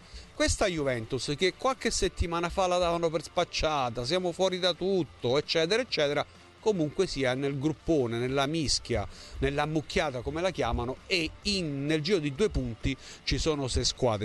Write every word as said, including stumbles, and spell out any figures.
Questa Juventus che qualche settimana fa la davano per spacciata, siamo fuori da tutto, eccetera, eccetera, comunque sia nel gruppone, nella mischia, nella mucchiata come la chiamano, e in, nel giro di due punti ci sono sei squadre.